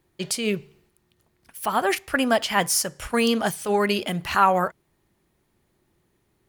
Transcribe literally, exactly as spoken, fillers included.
too, fathers pretty much had supreme authority and power.